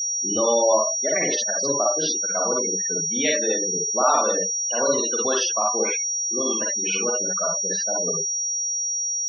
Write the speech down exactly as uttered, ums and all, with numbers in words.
Но я, конечно, хотел послушать про кого-нибудь, кто бегает, плавает, кого-нибудь, кто больше похож, ну, на таких животных, как перед собой.